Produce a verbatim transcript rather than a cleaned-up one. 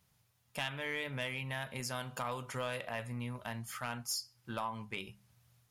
Camere Marina is on Cowdroy Avenue and fronts Long Bay.